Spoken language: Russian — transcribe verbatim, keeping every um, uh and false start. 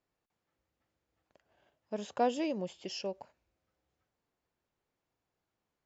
расскажи ему стишок